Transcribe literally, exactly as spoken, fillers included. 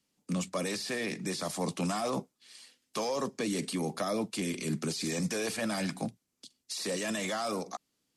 nos parece desafortunado, torpe y equivocado que el presidente de FENALCO se haya negado